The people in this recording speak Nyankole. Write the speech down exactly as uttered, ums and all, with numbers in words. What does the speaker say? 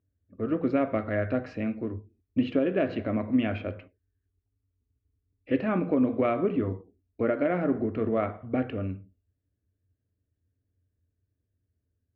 orikuza aha paaka ya takisi enkuru nikitwara edakiika makumi ashatu. Heta aha mukono gwa buryo oragara aha ruguuto rwa Baton.